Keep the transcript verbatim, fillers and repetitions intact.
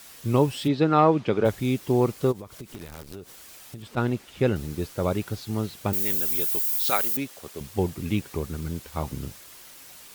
نوٚو سیزن آو جغرافیٲیی طور تہٕ وقتہٕ کہِ لحاظٕ ہندوستٲنۍ کھیلن ہٕنٛدِس تواریخس منٛز پننہِ نوعیتُک ساروِی کھۄتہٕ بوٚڑ لیگ ٹورنامنٹ ہاونہٕ۔